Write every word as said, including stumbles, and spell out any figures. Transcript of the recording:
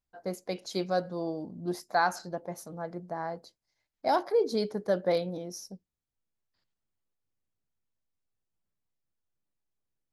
perspectiva do, dos traços da personalidade. Eu acredito também nisso.